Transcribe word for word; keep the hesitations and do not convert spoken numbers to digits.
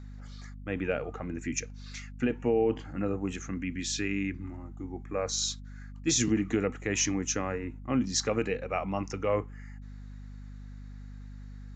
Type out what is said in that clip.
maybe that will come in the future. Flipboard, another widget from B B C, Google Plus. This is a really good application which I only discovered it about a month ago.